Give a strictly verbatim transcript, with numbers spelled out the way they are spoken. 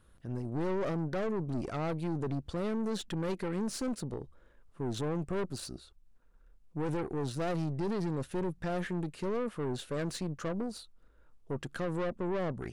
and they will undoubtedly argue that he planned this to make her insensible for his own purposes. Whether it was that he did it in a fit of passion to kill her for his fancied troubles, or to cover up a robbery,